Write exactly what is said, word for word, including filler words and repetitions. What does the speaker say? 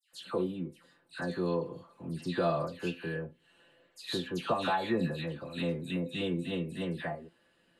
培育，那就我们就叫就是就是撞大运的那种那那那那那一代人。